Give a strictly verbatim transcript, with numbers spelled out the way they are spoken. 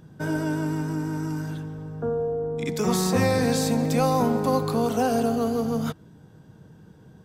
Y todo se sintió un poco raro.